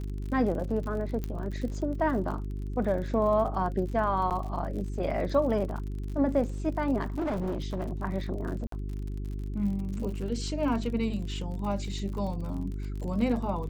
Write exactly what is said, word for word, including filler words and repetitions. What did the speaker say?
那有的地方呢是喜欢吃清淡的，或者说呃比较呃一些肉类的。那么在西班牙，他们的饮食文化是什么样子的？嗯，我觉得西班牙这边的饮食文化其实跟我们国内的话，我